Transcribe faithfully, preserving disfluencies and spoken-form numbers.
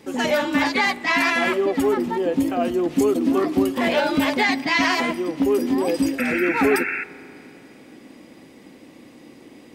Ayo madada. Ayo pur ni, ayo pur pur pur. Ayo madada. Ayo pur ni, ayo pur.